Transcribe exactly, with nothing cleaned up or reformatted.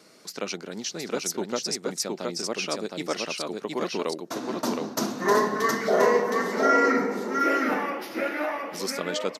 u Straży Granicznej we współpracy z policjantami z Warszawy i warszawską prokuraturą. prokuraturą. Zostanę śledczym.